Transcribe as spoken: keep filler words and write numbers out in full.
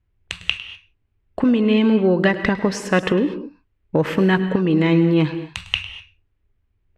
kumi n'emu bw'ogattako ssatu ofuna kumi na nnya.